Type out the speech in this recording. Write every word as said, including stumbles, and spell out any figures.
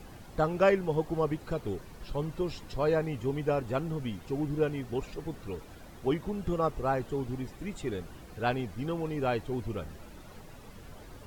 টাঙ্গাইল মহকুমা বিখ্যাত সন্তোষ ছয়ানী জমিদার জাহ্নবী চৌধুরানীর পোষ্যপুত্র বৈকুণ্ঠনাথ রায় চৌধুরীর স্ত্রী ছিলেন রানী দিনমণি রায় চৌধুরানী।